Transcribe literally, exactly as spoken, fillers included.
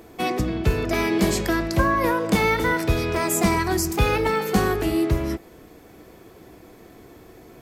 Denn ich Gott treu und gerecht, dass er ist fehlerfrei.